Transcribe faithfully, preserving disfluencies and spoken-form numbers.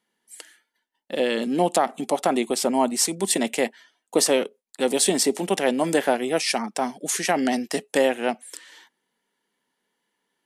Eh, nota importante di questa nuova distribuzione è che questa, la versione sei punto tre non verrà rilasciata ufficialmente per